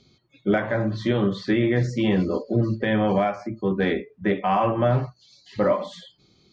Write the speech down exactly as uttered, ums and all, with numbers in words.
La canción sigue siendo un tema básico de The Allman Bros.